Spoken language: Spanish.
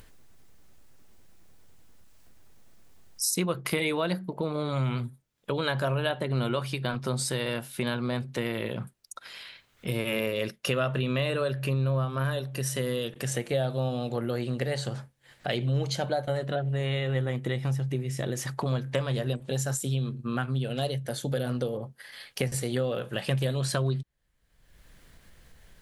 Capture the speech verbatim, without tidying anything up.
Sí, pues que igual es como un- es una carrera tecnológica, entonces finalmente eh, el que va primero, el que innova más, el que se, el que se queda con, con los ingresos. Hay mucha plata detrás de, de la inteligencia artificial, ese es como el tema, ya la empresa así más millonaria está superando, qué sé yo, la gente ya no usa